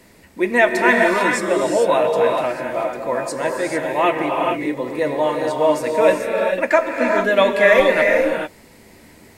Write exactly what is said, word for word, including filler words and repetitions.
We didn't have time to really spend a whole lot of time talking about the courts, and I figured a lot of people would be able to get along as well as they could, and a couple people did okay. And a